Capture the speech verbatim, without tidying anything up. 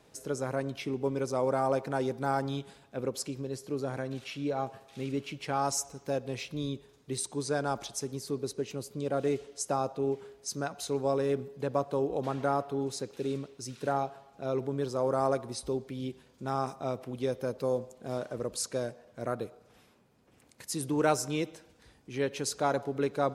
Ministr zahraničí Lubomír Zaorálek na jednání evropských ministrů zahraničí a největší část té dnešní diskuze na předsednictvu Bezpečnostní rady státu jsme absolvovali debatou o mandátu, se kterým zítra Lubomír Zaorálek vystoupí na půdě této Evropské rady. Chci zdůraznit, že Česká republika